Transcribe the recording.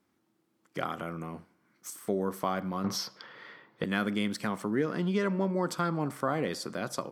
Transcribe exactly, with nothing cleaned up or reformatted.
God, I don't know, four or five months. And now the games count for real. And you get them one more time on Friday, so that's all.